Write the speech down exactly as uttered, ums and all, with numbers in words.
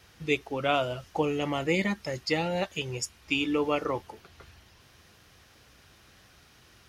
Decorada con la madera tallada en estilo barroco.